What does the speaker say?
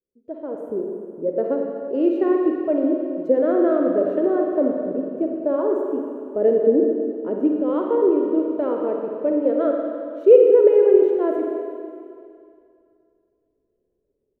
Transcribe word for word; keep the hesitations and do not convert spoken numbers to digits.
अस्मि यतः एषा टिप्पणी जनानां दर्शनार्थं परित्यक्ता अस्ति, परन्तु अधिकाः निर्दुष्टाः टिप्पण्यः शीघ्रमेव निष्कासिताः।